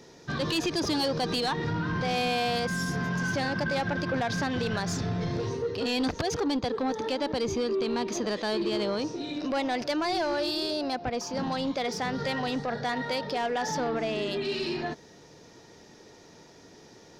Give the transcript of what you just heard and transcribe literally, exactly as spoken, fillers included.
¿De qué institución educativa? De institución educativa particular San Dimas. Eh, ¿Nos puedes comentar cómo te, qué te ha parecido el tema que se ha tratado el día de hoy? Bueno, el tema de hoy me ha parecido muy interesante, muy importante, que habla sobre